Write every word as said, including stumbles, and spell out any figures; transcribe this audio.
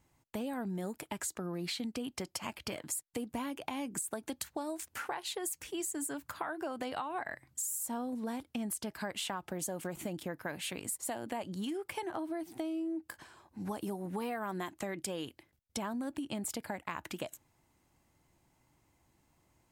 They are milk expiration date detectives. They bag eggs like the twelve precious pieces of cargo they are. So let Instacart shoppers overthink your groceries so that you can overthink what you'll wear on that third date. Download the Instacart app to get